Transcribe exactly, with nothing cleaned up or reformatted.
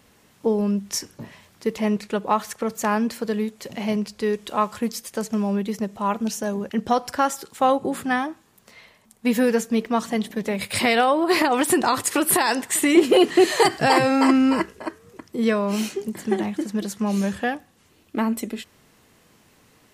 Und dort haben, glaube ich, achtzig Prozent der Leute haben dort angekreuzt, dass wir mal mit unseren Partnern eine Podcast-Folge aufnehmen sollen. Wie viele das mitgemacht haben, spielt eigentlich keine Rolle, aber es waren achtzig Prozent. ähm, ja, jetzt haben wir gedacht, dass wir das mal machen. Wir haben sie bestimmt.